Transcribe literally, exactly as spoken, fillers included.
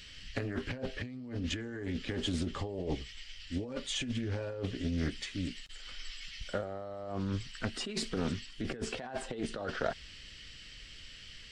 and your pet penguin Jerry catches a cold, what should you have in your teeth? Um, a teaspoon, because cats hate Star Trek.